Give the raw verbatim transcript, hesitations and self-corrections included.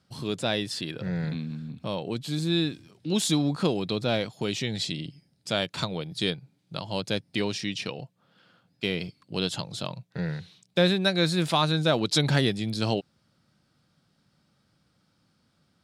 合在一起了。嗯，呃，我就是无时无刻我都在回讯息，在看文件，然后再丢需求给我的厂商。嗯，但是那个是发生在我睁开眼睛之后。